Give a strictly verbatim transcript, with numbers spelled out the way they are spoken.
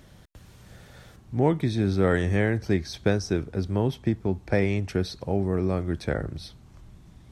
Mortgages are inherently expensive as most people pay interest over longer terms.